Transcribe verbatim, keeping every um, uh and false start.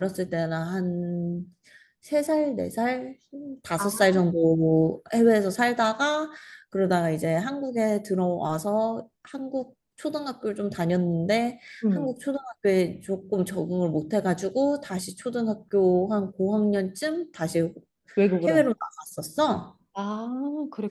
어렸을 때는 한 세 살, 네 살, 다섯 살 아, 정도 해외에서 살다가 그러다가 이제 한국에 들어와서 한국 초등학교를 좀 다녔는데 음. 한국 초등학교에 조금 적응을 못 해가지고 다시 초등학교 한 고학년쯤 다시 외국으로. 해외로 나갔었어. 아,